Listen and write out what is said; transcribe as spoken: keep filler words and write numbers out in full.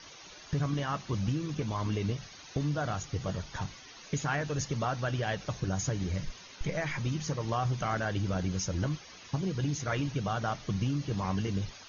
फिर हमने आपको दीन के मामले में उम्दा रास्ते पर रखा। इस आयत और इसके बाद वाली आयत का खुलासा यह है कि ए हबीब सल्लल्लाहु तआला अलैहि वसल्लम, हमने बनी इसराइल के बाद आपको दीन के मामले में